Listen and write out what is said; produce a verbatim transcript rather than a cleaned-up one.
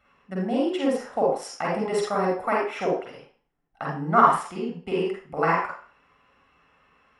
The Major's horse I can describe quite shortly. A nasty, big, black